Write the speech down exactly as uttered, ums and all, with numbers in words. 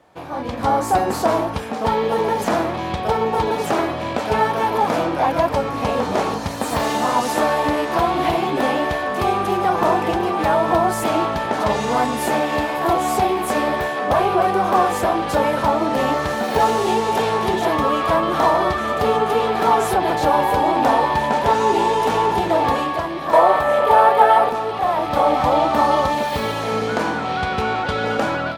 賀年賀新歲，蹦蹦蹦唱，蹦蹦蹦唱，家家高興，大家恭喜你，齊賀歲恭喜你，天天都好景點有好事，紅運至福星照，位位都開心最好了，今年天天將會更好，天天開心不再苦惱，今年天天都會更好，家家都得到好報。